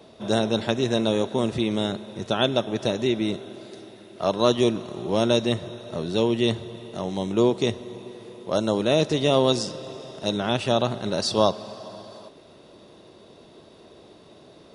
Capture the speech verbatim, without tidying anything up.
هذا الحديث أنه يكون فيما يتعلق بتأديب الرجل ولده أو زوجه أو مملوكه، وأنه لا يتجاوز العشرة الأسواط.